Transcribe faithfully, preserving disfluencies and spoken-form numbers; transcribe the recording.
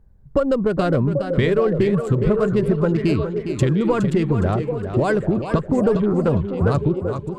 ఒప్పందం ప్రకారం payroll team శుభ్రపరిచే సిబ్బందికి చెల్లుబాటు చేయకుండా వాళ్లకు తక్కువ డబ్బు ఇవ్వడం నాకు